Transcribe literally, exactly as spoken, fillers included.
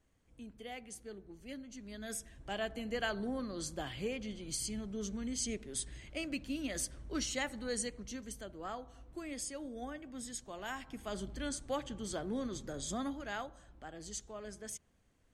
entregues pelo governo de Minas para atender alunos da rede de ensino dos municípios. Em Biquinhas, o chefe do Executivo Estadual conheceu o ônibus escolar que faz o transporte dos alunos da zona rural para as escolas da cidade.